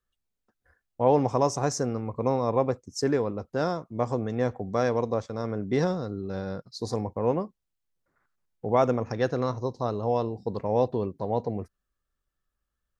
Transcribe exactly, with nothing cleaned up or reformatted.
واول ما خلاص احس ان المكرونه قربت تتسلق ولا بتاع، باخد منيها كوبايه برضه عشان اعمل بيها ال- صوص المكرونه. وبعد ما الحاجات اللي انا حاططها اللي هو الخضروات والطماطم